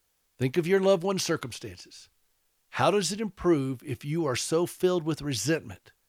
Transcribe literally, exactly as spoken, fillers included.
Think of your loved one's circumstances. How does it improve if you are so filled with resentment